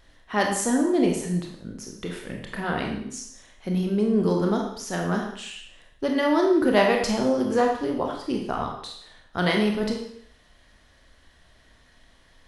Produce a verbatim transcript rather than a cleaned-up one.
had so many sentiments of different kinds, and he mingled them up so much, that no one could ever tell exactly what he thought on any particular